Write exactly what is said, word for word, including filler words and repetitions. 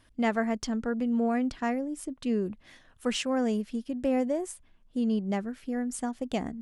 Never had temper been more entirely subdued, for surely if he could bear this, he need never fear himself again.